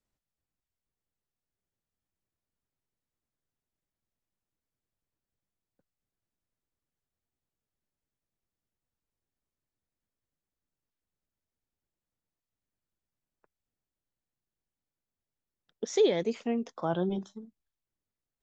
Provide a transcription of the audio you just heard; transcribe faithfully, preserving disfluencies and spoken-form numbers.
Sim, é diferente, claramente.